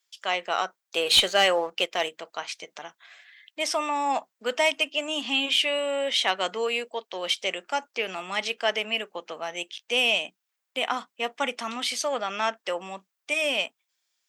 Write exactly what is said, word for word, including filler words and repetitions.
機会があって、取材を受けたりとかしてたら。で、その具体的に編集者がどういうことをしてるかっていうのを間近で見ることができて、で、あ、やっぱり楽しそうだなって思って、